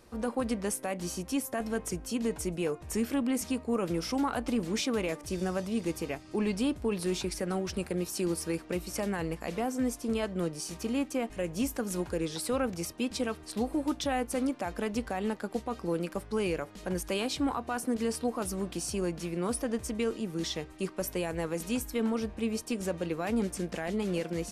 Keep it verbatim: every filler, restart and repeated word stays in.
доходит до ста десяти — ста двадцати децибел. Цифры близки к уровню шума от ревущего реактивного двигателя. У людей, пользующихся наушниками в силу своих профессиональных обязанностей не одно десятилетие, радистов, звукорежиссеров, диспетчеров, слух ухудшается не так радикально, как у поклонников плееров. По-настоящему опасны для слуха звуки силой девяноста децибел и выше. Их постоянное воздействие может привести к заболеваниям центральной нервной системы.